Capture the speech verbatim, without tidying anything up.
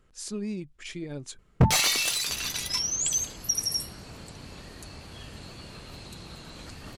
Sleep, she answered.